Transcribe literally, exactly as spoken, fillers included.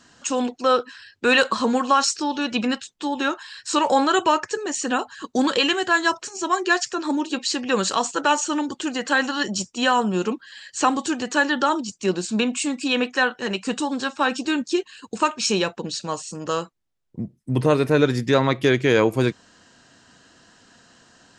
Çoğunlukla böyle hamurlaştığı oluyor, dibine tuttuğu oluyor. Sonra onlara baktım mesela. Onu elemeden yaptığın zaman gerçekten hamur yapışabiliyormuş. Aslında ben sanırım bu tür detayları ciddiye almıyorum. Sen bu tür detayları daha mı ciddiye alıyorsun? Benim çünkü yemekler hani kötü olunca fark ediyorum ki ufak bir şey yapmamışım aslında. Bu tarz detayları ciddiye almak gerekiyor ya. Ufacık